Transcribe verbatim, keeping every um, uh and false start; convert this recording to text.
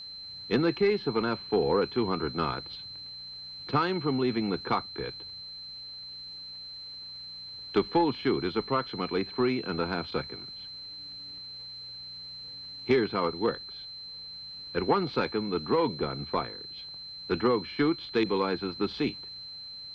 In the case of an F four at two hundred knots, time from leaving the cockpit to full shoot is approximately three and a half seconds. Here's how it works. At one second, the drogue gun fires. The drogue chute stabilizes the seat.